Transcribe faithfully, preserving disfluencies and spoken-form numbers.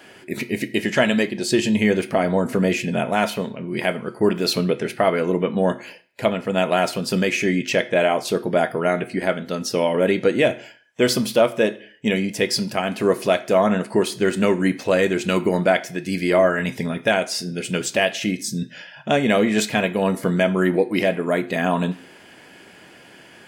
If, if if you're trying to make a decision here, there's probably more information in that last one. I mean, we haven't recorded this one, but there's probably a little bit more coming from that last one. So make sure you check that out. Circle back around if you haven't done so already. But yeah, there's some stuff that, you know, you take some time to reflect on. And of course, there's no replay. There's no going back to the D V R or anything like that. So there's no stat sheets. And, uh, you know, you're just kind of going from memory what we had to write down. And